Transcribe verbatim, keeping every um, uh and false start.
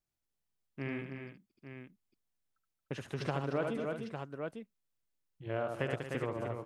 امم امم ما شفتوش لحد دلوقتي؟ ما شفتوش لحد دلوقتي؟ يا فايتك كتير والله.